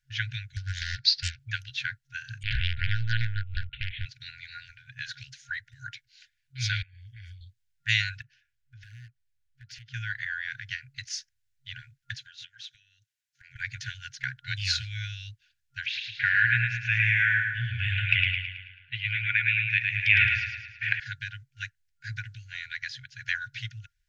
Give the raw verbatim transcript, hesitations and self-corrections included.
jump on Google Maps to double check the locations on the island. It is called Freeport. So, and that particular area, again, it's, you know, it's resourceful. From what I can tell, it's got good yeah. soil. There's gardens there. You know what I mean? It is habitable, like habitable land, I guess you would say. There are people that